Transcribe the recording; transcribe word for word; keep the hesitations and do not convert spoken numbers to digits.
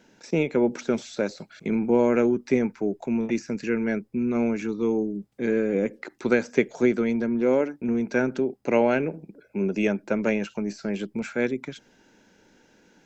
Sim, acabou por ser um sucesso. Embora o tempo, como disse anteriormente, não ajudou uh, a que pudesse ter corrido ainda melhor, no entanto, para o ano, mediante também as condições atmosféricas,